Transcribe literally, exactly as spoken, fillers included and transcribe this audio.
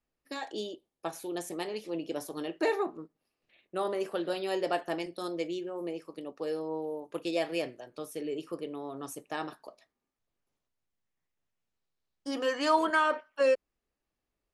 y pasó una semana y le dije, bueno, ¿y qué pasó con el perro? No, me dijo el dueño del departamento donde vivo, me dijo que no puedo, porque ella arrienda, entonces le dijo que no, no aceptaba mascota. Y me dio una pena.